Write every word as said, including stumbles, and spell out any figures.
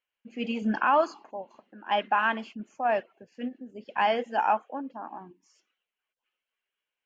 Für diesen Ausbruch im albanischen Volk befinden sich also auch unter uns.